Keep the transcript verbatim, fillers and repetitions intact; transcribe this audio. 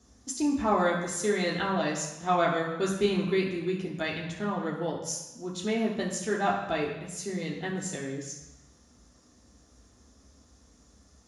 The staying power of the Syrian allies, however, was being greatly weakened by internal revolts, which may have been stirred up by Assyrian emissaries.